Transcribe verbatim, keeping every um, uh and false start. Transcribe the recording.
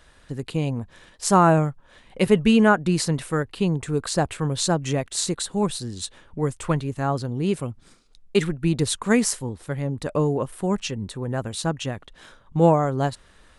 To the king, "Sire, if it be not decent for a king to accept from a subject six horses worth twenty thousand livres, it would be disgraceful for him to owe a fortune to another subject, more or less."